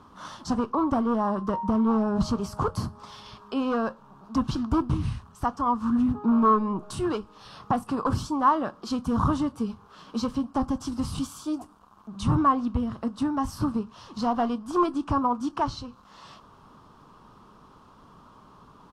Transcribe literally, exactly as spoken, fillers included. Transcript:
J'avais honte d'aller euh, d'aller euh, chez les scouts. Et euh, depuis le début, Satan a voulu me tuer. Parce qu'au final, j'ai été rejetée. Et j'ai fait une tentative de suicide. Dieu m'a libérée, euh, Dieu m'a sauvée. J'ai avalé dix médicaments, dix cachets.